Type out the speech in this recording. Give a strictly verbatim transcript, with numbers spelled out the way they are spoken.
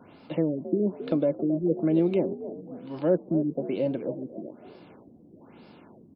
Come back to the reverse menu again. Reverse menu at the end of every scene.